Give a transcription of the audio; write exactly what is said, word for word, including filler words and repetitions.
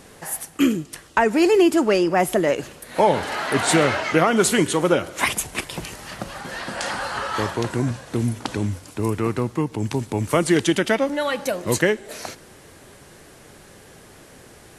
I really need a wee. Where's the loo? Oh, it's uh, behind the Sphinx over there. Right, thank you. Fancy a chitter chatter? No, I don't. Okay.